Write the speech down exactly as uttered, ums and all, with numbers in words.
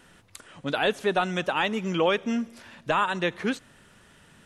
Und als wir dann mit einigen Leuten da an der Küste